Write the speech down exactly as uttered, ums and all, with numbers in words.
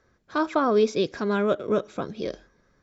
how far away is Kramat Road Road from here